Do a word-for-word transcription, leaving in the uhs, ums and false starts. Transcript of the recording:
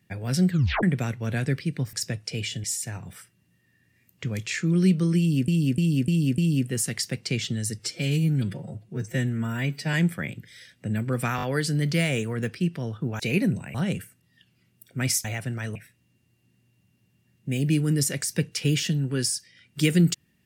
I wasn't concerned about what other people's expectation self. Do I truly believe, believe, believe, believe this expectation is attainable within my time frame, the number of hours in the day, or the people who I date in life, my I have in my life? Maybe when this expectation was given to